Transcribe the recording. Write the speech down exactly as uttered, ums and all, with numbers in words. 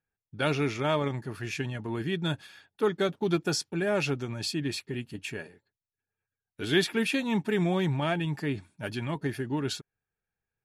Даже жаворонков еще не было видно, только откуда-то с пляжа доносились крики чаек. За исключением прямой, маленькой, одинокой фигуры